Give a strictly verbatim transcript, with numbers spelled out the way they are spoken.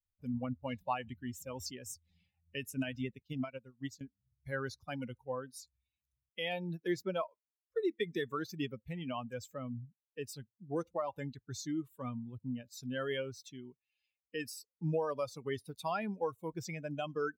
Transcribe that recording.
than one point five degrees Celsius. It's an idea that came out of the recent Paris Climate Accords. And there's been a pretty big diversity of opinion on this, from it's a worthwhile thing to pursue, from looking at scenarios to it's more or less a waste of time, or focusing on the number